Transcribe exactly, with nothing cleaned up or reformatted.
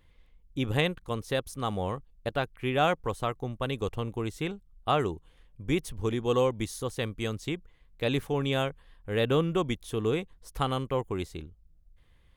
Event concepts নামৰ এটা ক্ৰীড়াৰ প্ৰচাৰ কোম্পানী গঠন কৰিছিল আৰু বীচ ভলীবলৰ বিশ্ব চেম্পিয়নশ্বিপ কেলিফৰ্ণিয়াৰ ৰেডণ্ডো বীচ্চলৈ স্থানান্তৰ কৰিছিল।